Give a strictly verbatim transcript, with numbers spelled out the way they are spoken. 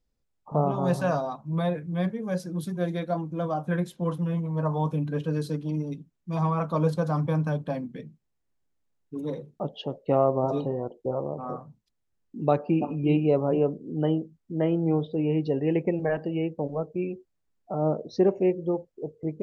हाँ मतलब हाँ वैसा हाँ। मैं मैं भी वैसे उसी तरीके का, मतलब एथलेटिक स्पोर्ट्स में भी मेरा बहुत इंटरेस्ट है। जैसे कि मैं हमारा कॉलेज का चैंपियन था एक टाइम पे। ठीक है। अच्छा, क्या बात जी। है यार, क्या बात है। हाँ। बाकी बाकी यही है भाई, अब नई नई न्यूज़ तो यही चल रही है, लेकिन मैं तो यही कहूँगा कि अ, सिर्फ एक जो क्रिकेट